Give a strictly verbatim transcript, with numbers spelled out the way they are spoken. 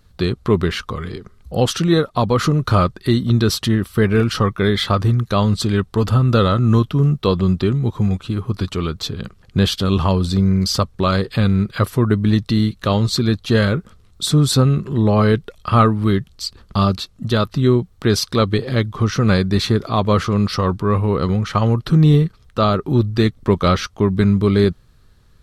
তে প্রবেশ করে। অস্ট্রেলিয়ার আবাসন খাত এই ইন্ডাস্ট্রির ফেডারেল সরকারের স্বাধীন কাউন্সিলের প্রধান দ্বারা নতুন তদন্তের মুখোমুখি হতে চলেছে। National housing supply and affordability কাউন্সিলের চেয়ার সুসান লয়েড হারউইটজ আজ জাতীয় প্রেস ক্লাবে এক ঘোষণায় দেশের আবাসন সরবরাহ এবং সামর্থ্য নিয়ে তার উদ্বেগ প্রকাশ করবেন বলে